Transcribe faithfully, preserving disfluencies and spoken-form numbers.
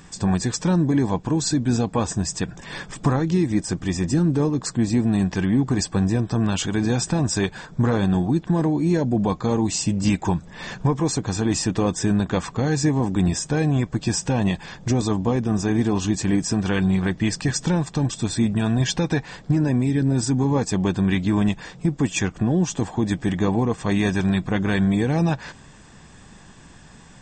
У этих стран были вопросы безопасности. В Праге вице-президент дал эксклюзивное интервью корреспондентам нашей радиостанции Брайану Уитмару и Абубакару Сиддику. Вопросы касались ситуации на Кавказе, в Афганистане и Пакистане. Джозеф Байден заверил жителей центральноевропейских стран в том, что Соединенные Штаты не намерены забывать об этом регионе, и подчеркнул, что в ходе переговоров о ядерной программе Ирана